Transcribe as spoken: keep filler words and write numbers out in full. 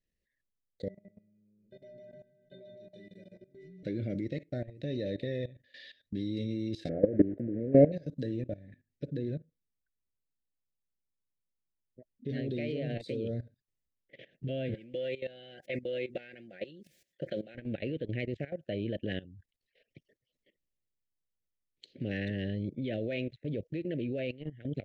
Còn từ hồi bị tét tay tới giờ cái bị sợ, bị bị ngán ngán á, ít đi á bà, ít đi lắm. Chứ không À, đi cái giống hồi à, cái gì xưa. bơi thì bơi ờ, em bơi ba năm bảy, có tuần ba năm bảy, có tuần hai tư sáu tùy lịch làm. Mà giờ quen thể dục riết nó bị quen á, không tập